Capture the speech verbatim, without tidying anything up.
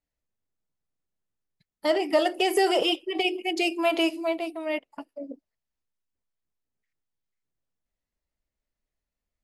अरे गलत कैसे हो गया? एक मिनट एक मिनट एक मिनट एक मिनट एक मिनट